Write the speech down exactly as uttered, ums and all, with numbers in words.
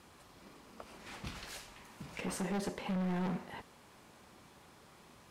Okay, so here's a pin around